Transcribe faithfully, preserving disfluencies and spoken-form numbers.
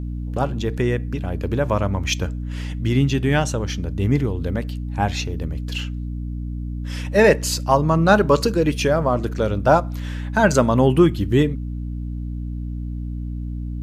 cepheye bir ayda bile varamamıştı. Birinci Dünya Savaşı'nda demiryolu demek her şey demektir. Evet, Almanlar Batı Galiçya'ya vardıklarında her zaman olduğu gibi